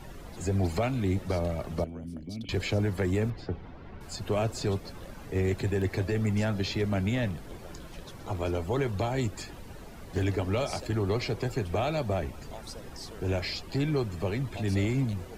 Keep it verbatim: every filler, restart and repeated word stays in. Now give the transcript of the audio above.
זה מובן לי שאפשר לביים סיטואציות כדי לקדם עניין ושיהיה מעניין, אבל לבוא לבית וגם אפילו לא לשתף את בעל הבית ולהשתיל לו דברים פליליים